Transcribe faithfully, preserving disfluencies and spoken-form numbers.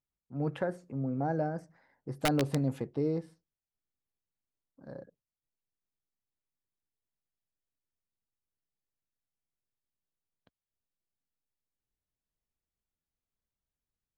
muchas y muy malas. Están los N F Ts. eh,